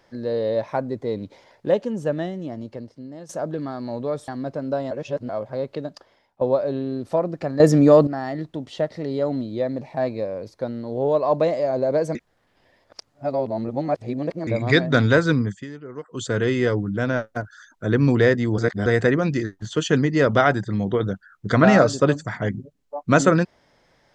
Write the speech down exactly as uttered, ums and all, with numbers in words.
لحد تاني. لكن زمان يعني كانت الناس قبل ما موضوع السوشيال عامة ده يعني رشات او حاجات كده، هو الفرد كان لازم يقعد مع عيلته بشكل يومي يعمل حاجة، إذا كان وهو الآباء الآباء زمان هيقعدوا عمرهم هيجيبوا لك تمام جدا، يعني. لازم في روح اسريه، واللي انا الم ولادي وذاكر. هي تقريبا دي السوشيال ميديا بعدت الموضوع ده، وكمان هي بعد اثرت في حاجه. مثلا